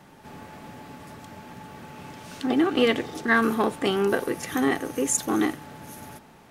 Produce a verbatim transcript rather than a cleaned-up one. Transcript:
We don't need it around the whole thing, but we kind of at least want it